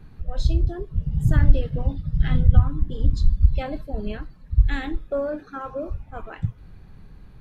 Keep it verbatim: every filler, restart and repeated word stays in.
Washington, San Diego, and Long Beach, California, and Pearl Harbor, Hawaii.